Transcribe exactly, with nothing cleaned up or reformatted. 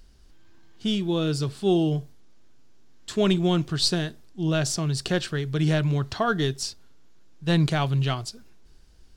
he was a full twenty-one percent less on his catch rate, but he had more targets than Calvin Johnson.